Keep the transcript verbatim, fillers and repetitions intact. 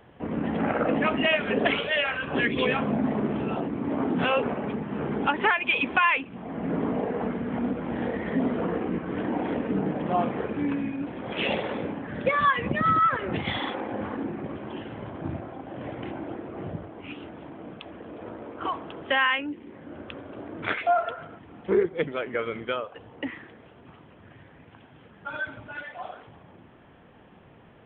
Oh, I'm trying to get your face. No, no! Oh, thanks. Ik maak dat niet dat.